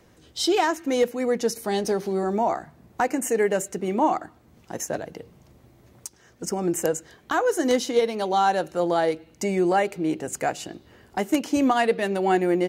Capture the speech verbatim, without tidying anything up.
She asked me if we were just friends or if we were more. I considered us to be more. I said I did. This woman says, I was initiating a lot of the, like, do you like me discussion. I think he might have been the one who initiated